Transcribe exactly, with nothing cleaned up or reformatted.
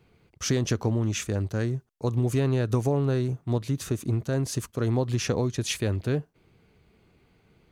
przyjęcie Komunii Świętej, odmówienie dowolnej modlitwy w intencji, w której modli się Ojciec Święty,